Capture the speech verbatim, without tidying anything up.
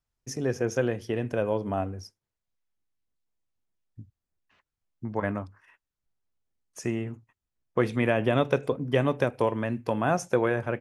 Difícil es elegir entre dos males. Bueno, sí. Pues mira, ya no te, to- ya no te atormento más, te voy a dejar